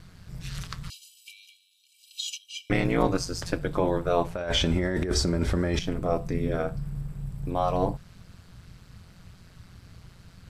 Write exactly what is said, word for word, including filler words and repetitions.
Manual. This is typical Revell fashion here. It gives some information about the uh, model.